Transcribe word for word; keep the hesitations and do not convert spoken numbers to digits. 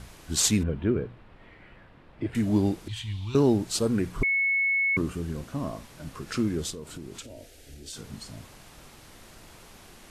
who's seen her do it, if you will, if you will suddenly put the roof of your car and protrude yourself through the top in this circumstance,